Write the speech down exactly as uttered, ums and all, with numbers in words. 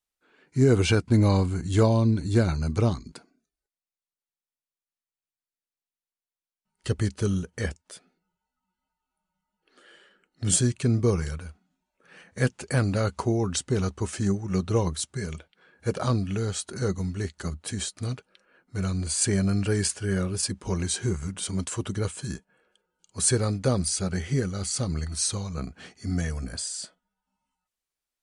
i översättning av Jan Järnebrand. Kapitel ett. Musiken började. Ett enda ackord spelat på fiol och dragspel. Ett andlöst ögonblick av tystnad medan scenen registrerades i Pollys huvud som ett fotografi, och sedan dansade hela samlingssalen i mayonnaise.